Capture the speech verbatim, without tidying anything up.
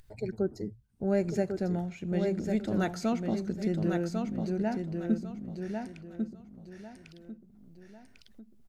Quel côté? Ouais, exactement. J'imagine, vu ton accent, je pense que tu es de, de là. De là.